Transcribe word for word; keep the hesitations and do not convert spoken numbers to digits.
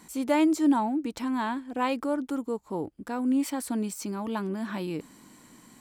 जिदाइन जुनआव बिथाङा रायगड़ दुर्गखौ गावनि सासननि सिङाव लांनो हायो।